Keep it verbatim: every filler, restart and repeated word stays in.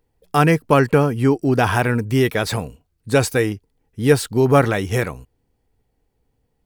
अनेकपल्ट यो उदाहरण दिएका छौँ, जस्तै, यस गोबरलाई हेरौँ।